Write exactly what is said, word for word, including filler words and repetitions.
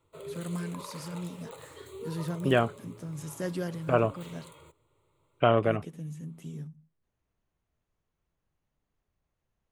su hermano, yo soy su amiga, yo soy su amigo, Ya, entonces te ayudarían a claro, recordar. claro, Creo claro. que tiene sentido.